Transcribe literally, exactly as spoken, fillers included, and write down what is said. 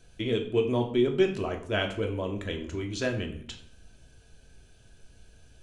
It would not be a bit like that when one came to examine it.